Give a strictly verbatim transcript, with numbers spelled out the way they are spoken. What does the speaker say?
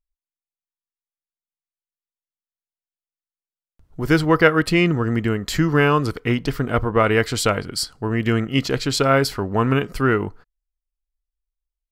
With this workout routine, we're going to be doing two rounds of eight different upper body exercises. We're going to be doing each exercise for one minute through.